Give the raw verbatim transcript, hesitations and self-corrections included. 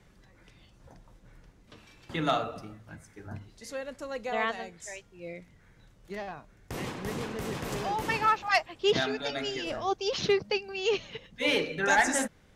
Kill Alti. Let's kill Alti. Just wait until I get all the eggs. Right here. Yeah. Oh my gosh, why? He's yeah, shooting me! Ulti's shooting me! Wait, the random